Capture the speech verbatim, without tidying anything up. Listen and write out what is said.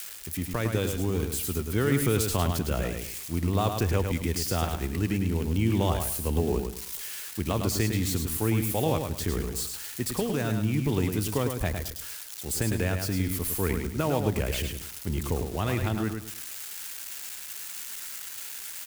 If you've prayed those words for the very first time today, we'd love to help you get started in living your new life for the Lord. We'd love to send you some free follow-up materials. It's called our New Believers Growth Packet. We'll send it out to you for free with no obligation when you call one eight hundred